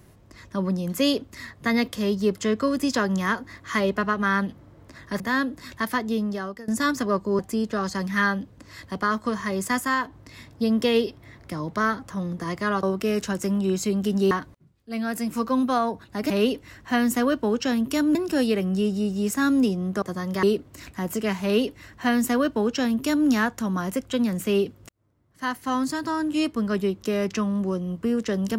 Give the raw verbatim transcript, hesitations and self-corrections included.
嗱，換言之，單日企業最高資助額係八百萬。嗱，單嗱發現有近三十個僱資助上限，嗱包括係莎莎、英基、九巴同大家樂嘅財政預算建議。另外，政府公布嗱起向社會保障金根據二零二二二三年度特定計嗱即日起向社會保障金額同埋職津人士發放相當於半個月嘅綜援標準金